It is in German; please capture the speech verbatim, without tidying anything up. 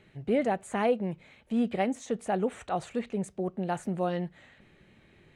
Bilder zeigen, wie Grenzschützer Luft aus Flüchtlingsbooten lassen wollen.